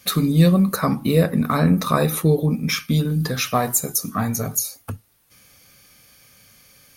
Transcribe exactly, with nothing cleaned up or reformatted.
Turnieren kam er in allen drei Vorrundenspielen der Schweizer zum Einsatz.